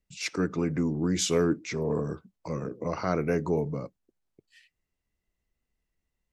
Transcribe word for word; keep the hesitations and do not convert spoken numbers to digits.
strictly do research, or or or how did that go about?